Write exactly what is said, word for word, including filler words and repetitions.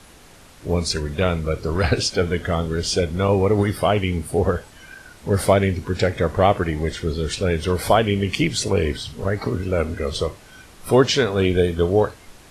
once they were done, but the rest of the Congress said, no, what are we fighting for? We're fighting to protect our property, which was our slaves. We're fighting to keep slaves. Why could we let them go? So fortunately, they, the war